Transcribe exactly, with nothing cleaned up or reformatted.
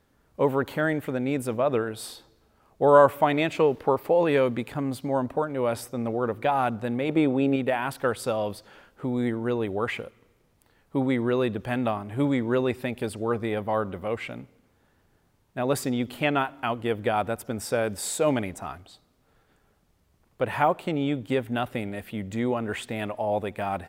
over caring for the needs of others, or our financial portfolio becomes more important to us than the Word of God, then maybe we need to ask ourselves who we really worship, who we really depend on, who we really think is worthy of our devotion. Now listen, you cannot outgive God. That's been said so many times. But how can you give nothing if you do understand all that God